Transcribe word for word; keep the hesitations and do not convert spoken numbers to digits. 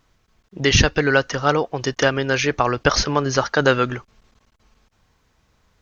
Des chapelles latérales ont été aménagées par le percement des arcades aveugles.